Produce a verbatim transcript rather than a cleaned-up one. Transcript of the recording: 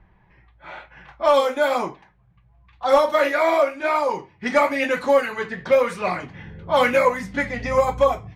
Oh no! I hope I, oh no! He got me in the corner with the clothesline. Oh no, he's picking you up up.